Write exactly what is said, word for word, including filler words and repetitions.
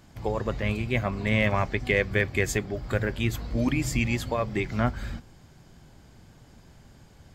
और बताएंगे कि हमने वहाँ पे कैब वैब कैसे बुक कर रखी। इस पूरी सीरीज़ को आप देखना।